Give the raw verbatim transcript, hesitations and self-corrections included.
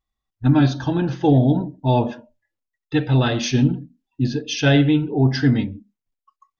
The most common form of depilation is shaving or trimming.